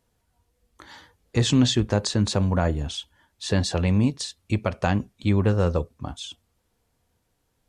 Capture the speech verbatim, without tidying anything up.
És una ciutat sense muralles, sense límits i per tant lliure de dogmes.